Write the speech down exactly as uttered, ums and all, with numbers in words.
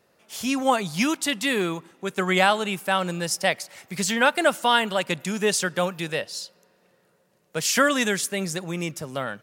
He wants you to do with the reality found in this text, because you're not going to find like a do this or don't do this. But surely there's things that we need to learn.